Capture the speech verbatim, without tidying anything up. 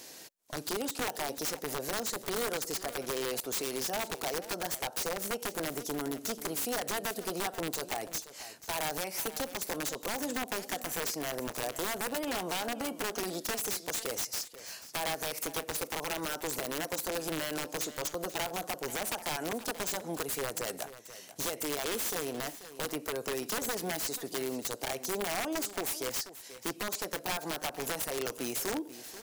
Ο κύριος Κυλακάκης επιβεβαίωσε πλήρως τις καταγγελίες του ΣΥΡΙΖΑ, αποκαλύπτοντας τα ψεύδη και την αντικοινωνική κρυφή ατζέντα του Κυριάκου Μητσοτάκη. Παραδέχθηκε πως το μεσοπρόθεσμα που έχει καταθέσει η Νέα Δημοκρατία δεν περιλαμβάνονται οι προεκλογικές της υποσχέσεις. Παραδέχθηκε πως το πρόγραμμά τους δεν είναι κοστολογημένο, πως υπόσχονται πράγματα που δεν θα κάνουν και πως έχουν κρυφή ατζέντα. Γιατί η αλήθεια είναι ότι οι προεκλογικές δεσμεύσεις του κυρίου Μητσοτάκη είναι όλες κούφιες. Υπόσχεται πράγματα που δεν θα υλοποιηθούν